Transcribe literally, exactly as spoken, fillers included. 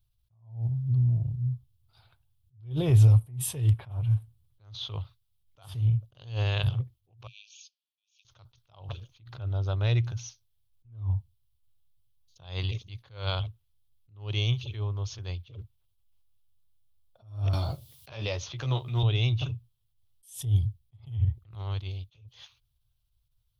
Do mundo. Beleza, pensei, cara. Pensou. Tá. Sim. É, o país capital fica nas Américas? Não. Tá, ele fica no Oriente ou no Ocidente? Ah, Aliás, fica no, no Oriente? sim. No Oriente.